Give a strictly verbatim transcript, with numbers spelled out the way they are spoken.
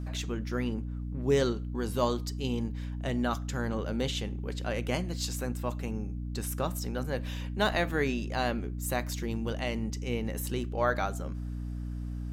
sexual dream will result in a nocturnal emission, which again, that just sounds fucking disgusting, doesn't it? Not every um, sex dream will end in a sleep orgasm.